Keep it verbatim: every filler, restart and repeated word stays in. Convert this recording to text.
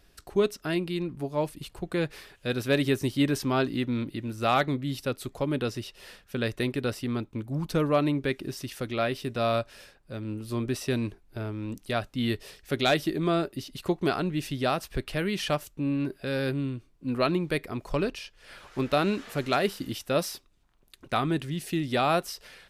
kurz eingehen, worauf ich gucke. Äh, das werde ich jetzt nicht jedes Mal eben, eben sagen, wie ich dazu komme, dass ich vielleicht denke, dass jemand ein guter Running Back ist. Ich vergleiche da ähm, so ein bisschen, ähm, ja, die, ich vergleiche immer, ich, ich gucke mir an, wie viel Yards per Carry schafft ein, ähm, ein Running Back am College und dann vergleiche ich das damit, wie viel Yards